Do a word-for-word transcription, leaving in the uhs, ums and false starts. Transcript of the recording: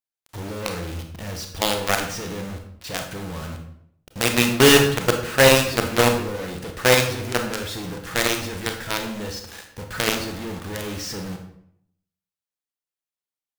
glory, as Paul writes it in chapter one. May we live to the praise of your glory, the praise of your mercy, the praise of your kindness, the praise of your grace, and